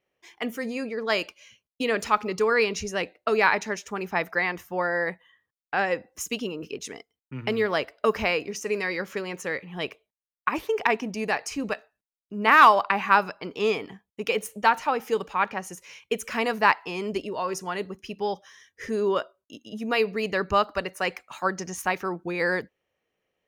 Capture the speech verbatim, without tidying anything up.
And for you, you're like, you know, talking to Dory and she's like, oh yeah, I charged twenty-five grand for a speaking engagement. Mm-hmm. And you're like, okay, you're sitting there, you're a freelancer. And you're like, I think I could do that too. But now I have an in. Like it's, that's how I feel the podcast is. It's kind of that in that you always wanted with people who you might read their book, but it's like hard to decipher where